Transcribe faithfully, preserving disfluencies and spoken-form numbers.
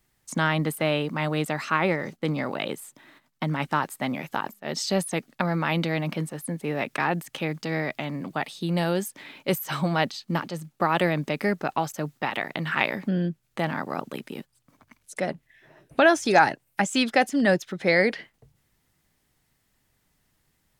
nine to say, my ways are higher than your ways and my thoughts than your thoughts. So it's just a, a reminder and a consistency that God's character and what he knows is so much not just broader and bigger, but also better and higher mm. than our worldly views. It's good. What else you got? I see you've got some notes prepared.